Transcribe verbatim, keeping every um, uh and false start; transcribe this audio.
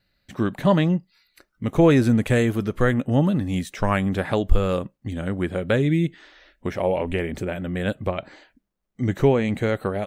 group coming. McCoy is in the cave with the pregnant woman, and he's trying to help her, you know, with her baby, which I'll, I'll get into that in a minute, but McCoy and Kirk are out